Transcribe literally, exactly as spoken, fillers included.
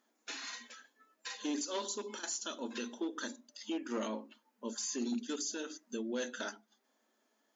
He is also pastor of the co-cathedral of Saint Joseph the Worker.